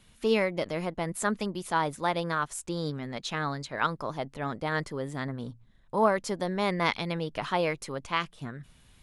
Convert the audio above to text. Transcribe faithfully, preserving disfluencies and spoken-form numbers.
feared that there had been something besides letting off steam in the challenge her uncle had thrown down to his enemy, or to the men that enemy could hire to attack him.